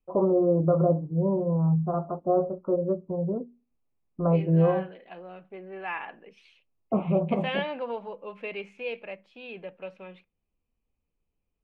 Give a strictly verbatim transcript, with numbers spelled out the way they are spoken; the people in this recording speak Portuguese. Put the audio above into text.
comer dobradinha, sarapatel, essas coisas assim, viu? Mas eu. Pesada, algumas pesadas. E sabe o que eu vou oferecer pra ti da próxima vez